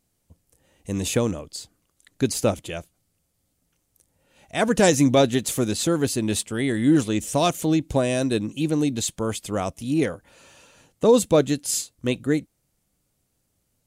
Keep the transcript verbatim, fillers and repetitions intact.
in the show notes. Good stuff, Jeff. Advertising budgets for the service industry are usually thoughtfully planned and evenly dispersed throughout the year. Those budgets make great